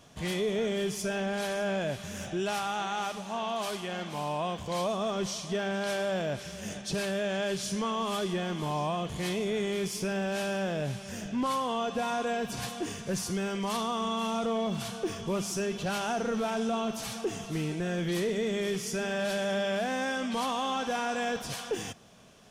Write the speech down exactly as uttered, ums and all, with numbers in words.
خیس لبهای ما خشکه، چشمای ما خیسه. مادرت اسم ما رو واسه کربلات می نویسه. مادرت